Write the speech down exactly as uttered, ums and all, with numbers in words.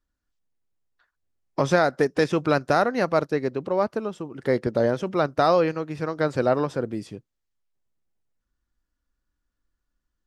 O sea, te, te suplantaron y aparte de que tú probaste los, su- que, que te habían suplantado, ellos no quisieron cancelar los servicios.